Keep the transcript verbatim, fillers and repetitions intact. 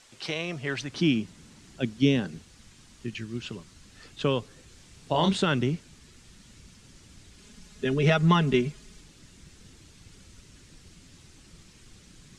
He came, here's the key, again to Jerusalem. So Palm Sunday, then we have Monday,